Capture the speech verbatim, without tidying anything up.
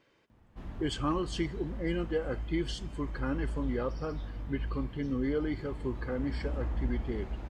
Es handelt sich um einen der aktivsten Vulkane von Japan mit kontinuierlicher vulkanischer Aktivität.